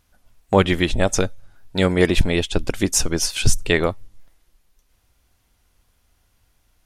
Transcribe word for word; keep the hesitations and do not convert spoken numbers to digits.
"Młodzi wieśniacy nie umieliśmy jeszcze drwić sobie z wszystkiego."